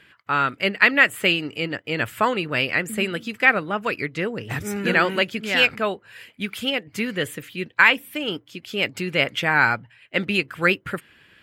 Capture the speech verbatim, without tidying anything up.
Um, and I'm not saying in in a phony way. I'm saying like you've got to love what you're doing. Absolutely. You know, like you can't yeah. go, you can't do this if you. I think you can't do that job and be a great professional